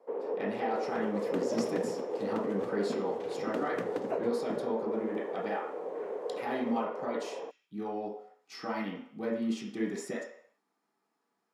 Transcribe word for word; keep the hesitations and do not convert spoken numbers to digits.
and how training with resistance can help you increase your stroke rate. We also talk a little bit about how you might approach your training, whether you should do the set